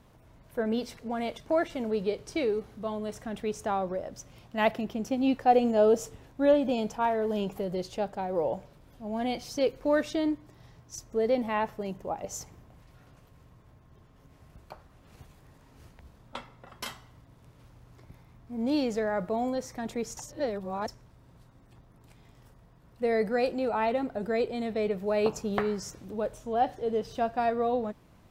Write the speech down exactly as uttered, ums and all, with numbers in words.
From each one inch portion, we get two boneless country style ribs. And I can continue cutting those really the entire length of this chuck eye roll. A one inch thick portion, split in half lengthwise. And these are our boneless country style. They're a great new item, a great innovative way to use what's left of this chuck eye roll.